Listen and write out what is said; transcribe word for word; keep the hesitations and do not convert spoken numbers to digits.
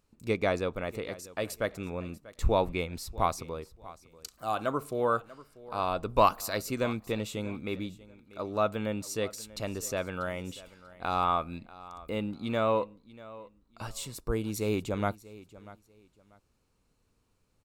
get guys open. I think ex- I expect them to win twelve games, possibly. Uh, number four, uh, the Bucks. I see them finishing maybe eleven and six, ten to seven range. Um, and, you know, it's just Brady's age. I'm not...